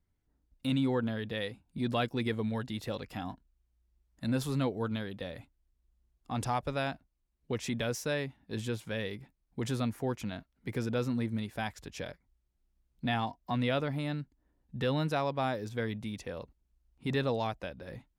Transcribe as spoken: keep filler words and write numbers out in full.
Any ordinary day, you'd likely give a more detailed account. And this was no ordinary day. On top of that, what she does say is just vague, which is unfortunate because it doesn't leave many facts to check. Now, on the other hand, Dylan's alibi is very detailed. He did a lot that day,